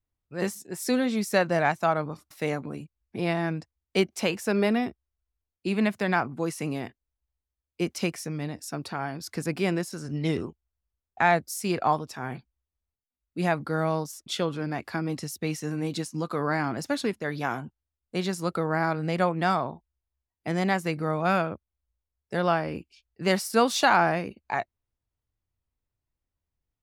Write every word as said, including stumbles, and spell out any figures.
As, as soon as you said that, I thought of a family, and it takes a minute, even if they're not voicing it. It takes a minute sometimes because, again, this is new. I see it all the time. We have girls, children that come into spaces and they just look around, especially if they're young. They just look around and they don't know. And then as they grow up, they're like, they're still shy. I,